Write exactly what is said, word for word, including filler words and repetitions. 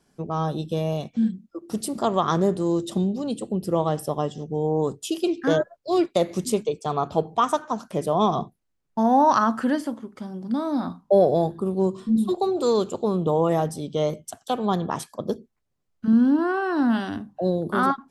가 이게 음. 그 부침가루 안에도 전분이 조금 들어가 있어가지고 튀길 때, 아, 구울 때, 부칠 때 있잖아. 더 바삭바삭해져. 어, 아, 그래서 그렇게 하는구나. 어, 어. 그리고 음. 소금도 조금 넣어야지 이게 짭짤하니 맛있거든. 음. 어, 그래서 아,